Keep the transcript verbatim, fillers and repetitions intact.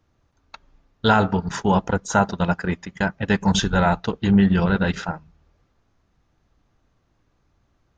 L'album fu apprezzato dalla critica ed è considerato il migliore dai fan.